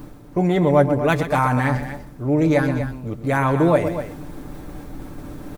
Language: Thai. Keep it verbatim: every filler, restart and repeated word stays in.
พรุ่งนี้หมดวันหยุดราชการนะรู้หรือยังหยุดยาวด้วย